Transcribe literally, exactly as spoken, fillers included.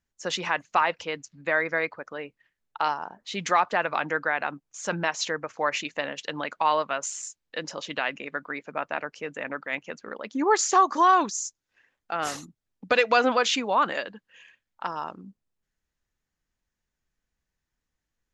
So she had five kids very, very quickly. Uh, she dropped out of undergrad a semester before she finished. And like all of us, until she died, gave her grief about that, her kids and her grandkids. We were like, you were so close. Um, but it wasn't what she wanted. Um,